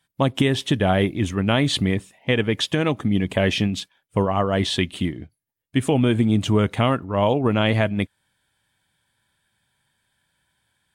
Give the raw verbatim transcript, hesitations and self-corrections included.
My guest today is Renee Smith, Head of External Communications for R A C Q. Before moving into her current role, Renee had an